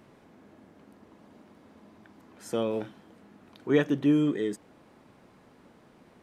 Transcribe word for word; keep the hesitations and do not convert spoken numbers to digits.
So what we have to do is